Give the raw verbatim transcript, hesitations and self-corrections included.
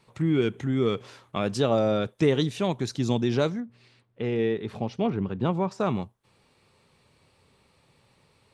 plus, plus euh, on va dire, euh, terrifiant que ce qu'ils ont déjà vu. Et, et franchement, j'aimerais bien voir ça, moi.